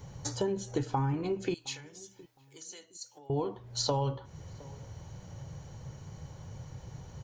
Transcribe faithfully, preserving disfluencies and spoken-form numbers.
Boston's defining features is its Old Salt.